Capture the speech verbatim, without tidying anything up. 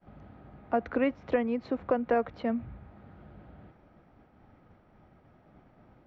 открыть страницу вконтакте